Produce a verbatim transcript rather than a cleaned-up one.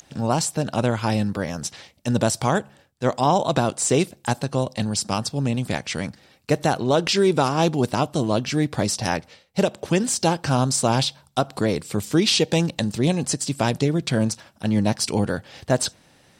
less than other high-end brands. And the best part? They're all about safe, ethical, and responsible manufacturing. Get that luxury vibe without the luxury price tag. Hit up quince.com slash upgrade for free shipping and three sixty-five day returns on your next order. That's